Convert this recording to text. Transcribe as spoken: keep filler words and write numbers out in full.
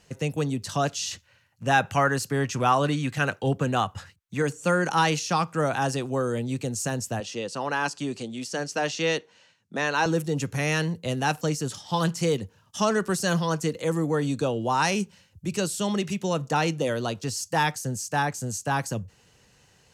I think when you touch that part of spirituality, you kind of open up your third eye chakra, as it were, and you can sense that shit. So I want to ask you, can you sense that shit? Man, I lived in Japan, and that place is haunted, one hundred percent haunted everywhere you go. Why? Because so many people have died there, like just stacks and stacks and stacks of